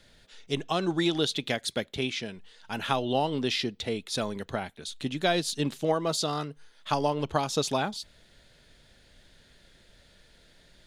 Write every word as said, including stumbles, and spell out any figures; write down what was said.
an unrealistic expectation on how long this should take selling a practice. Could you guys inform us on how long the process lasts?